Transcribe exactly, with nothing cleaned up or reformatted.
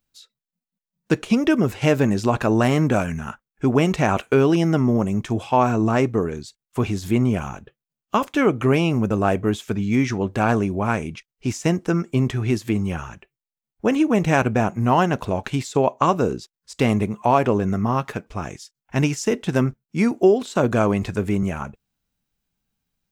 The kingdom of heaven is like a landowner who went out early in the morning to hire labourers for his vineyard. After agreeing with the labourers for the usual daily wage, he sent them into his vineyard. When he went out about nine o'clock, he saw others standing idle in the marketplace, and he said to them, "You also go into the vineyard."